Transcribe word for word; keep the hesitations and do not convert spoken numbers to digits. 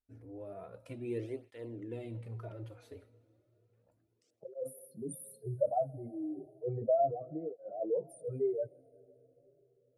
هو كبير جدا لا يمكنك أن تحصيه. خلاص بص، انت ابعت لي، قول لي بقى، ابعت لي على الواتس، قول لي